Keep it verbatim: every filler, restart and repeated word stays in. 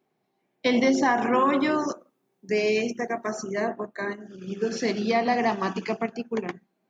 El desarrollo de esta capacidad por cada individuo sería la gramática particular.